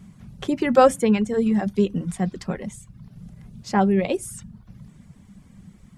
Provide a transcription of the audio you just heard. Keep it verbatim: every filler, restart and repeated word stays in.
"Keep your boasting until you have beaten," said the Tortoise. "Shall we race?"